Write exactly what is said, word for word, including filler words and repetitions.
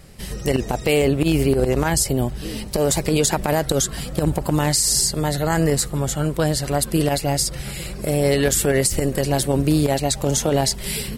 del papel, vidrio y demás, sino todos aquellos aparatos ya un poco más, más grandes, como son pueden ser las pilas, las, eh, los fluorescentes, las bombillas, las consolas,